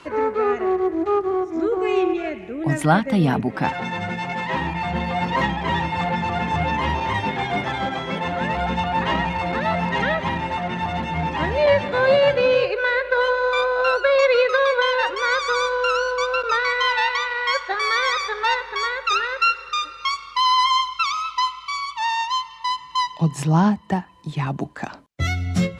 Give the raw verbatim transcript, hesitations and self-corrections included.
Od Zlata jabuka. Od Zlata jabuka.